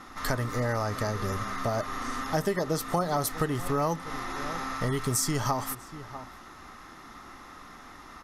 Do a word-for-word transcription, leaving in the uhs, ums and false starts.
cutting air like I did. But I think at this point I was pretty thrilled, and you can see how